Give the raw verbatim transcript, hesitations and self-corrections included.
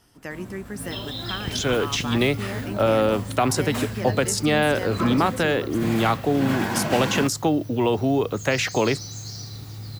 Číny. Tam se teď obecně vnímáte nějakou společenskou úlohu té školy?